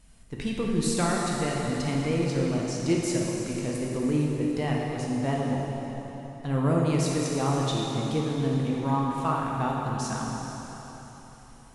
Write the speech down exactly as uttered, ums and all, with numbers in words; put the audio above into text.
The people who starved to death in ten days or less did so because they believed that death was inevitable. An erroneous physiology had given them a wrong thought about themselves.